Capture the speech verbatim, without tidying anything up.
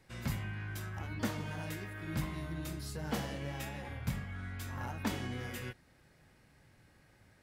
I know how you feel inside.